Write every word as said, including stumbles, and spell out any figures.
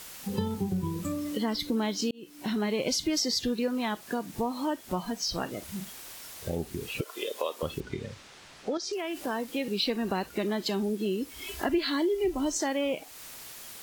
राजकुमार जी, हमारे SPS studio में आपका बहुत बहुत स्वागत है। थैंक यू, शुक्रिया, बहुत बहुत शुक्रिया। ओसीआई कार्ड के विषय में बात करना चाहूँगी। अभी हाल ही में बहुत सारे